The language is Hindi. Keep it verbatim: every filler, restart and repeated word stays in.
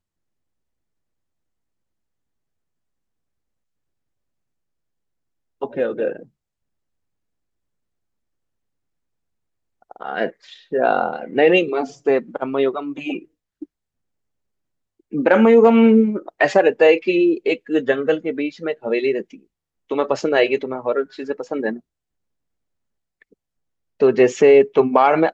Okay okay. अच्छा, नहीं नहीं, मस्त है ब्रह्मयुगम भी। ब्रह्मयुगम ऐसा रहता है कि एक जंगल के बीच में एक हवेली रहती है। तुम्हें पसंद आएगी, तुम्हें हॉरर चीजें पसंद है ना। तो जैसे तुम्बाड़ में